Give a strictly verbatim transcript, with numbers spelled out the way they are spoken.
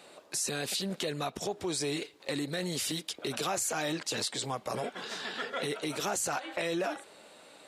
C'est un film qu'elle m'a proposé. Elle est magnifique. Et grâce à elle, tiens, excuse-moi, pardon. Et, et grâce à elle,